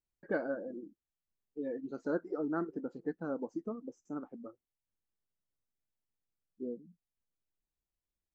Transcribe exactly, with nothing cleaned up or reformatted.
فكرة- المسلسلات دي اي نعم بتبقى فكرتها بسيطة بس انا بحبها يعني.